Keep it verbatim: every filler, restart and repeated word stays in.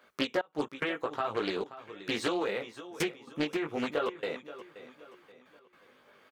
পিতা পুত্রের কথা হলেও পিজৌৱে যি কূটনীতিৰ ভূমিকা ললে